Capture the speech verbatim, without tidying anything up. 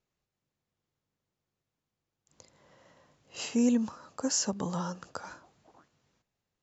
фильм касабланка